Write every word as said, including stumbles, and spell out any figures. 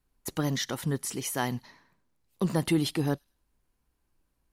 Brennstoff nützlich sein. Und natürlich gehört